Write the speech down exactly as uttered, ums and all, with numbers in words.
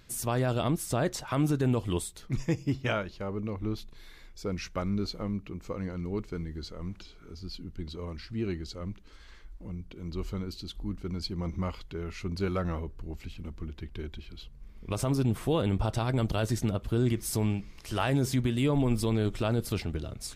Zwei Jahre Amtszeit, haben Sie denn noch Lust? Ja, ich habe noch Lust. Es ist ein spannendes Amt und vor allem ein notwendiges Amt. Es ist übrigens auch ein schwieriges Amt. Und insofern ist es gut, wenn es jemand macht, der schon sehr lange hauptberuflich in der Politik tätig ist. Was haben Sie denn vor? In ein paar Tagen am dreißigsten April gibt es so ein kleines Jubiläum und so eine kleine Zwischenbilanz.